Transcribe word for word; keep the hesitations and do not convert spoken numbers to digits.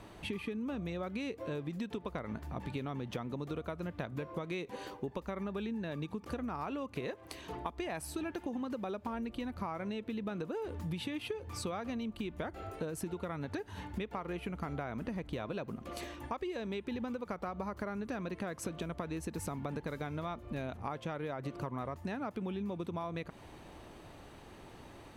විශේෂයෙන්ම මේ වගේ විද්‍යුත් උපකරණ අපි කියනවා මේ ජංගම දුරකථන ටැබ්ලට් වගේ උපකරණ වලින් නිකුත් කරන ආලෝකය අපේ ඇස් වලට කොහොමද බලපාන්නේ කියන කාරණය පිළිබඳව විශේෂ සොයා ගැනීම කීපයක් සිදු කරන්නට මේ පර්යේෂණ කණ්ඩායමට හැකියාව ලැබුණා. අපි මේ පිළිබඳව කතා බහ කරන්නට ඇමරිකා එක්සත් ජනපදයේ සිට සම්බන්ධ කරගන්නවා ආචාර්ය අජිත් කරුණාරත්නයන්. අපි මුලින්ම ඔබතුමාව මේ